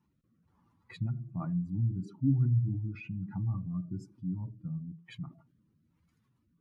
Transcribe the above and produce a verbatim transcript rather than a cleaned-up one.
Knapp war ein Sohn des hohenlohischen Kammerrates Georg David Knapp.